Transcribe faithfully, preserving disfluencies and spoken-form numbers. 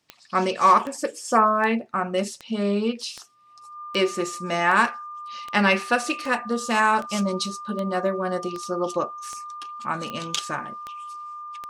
On the opposite side on this page is this mat, and I fussy cut this out and then just put another one of these little books on the inside.